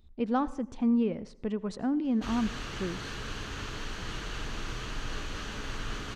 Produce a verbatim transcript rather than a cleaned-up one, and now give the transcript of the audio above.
It lasted ten years, but it was only an armed truce.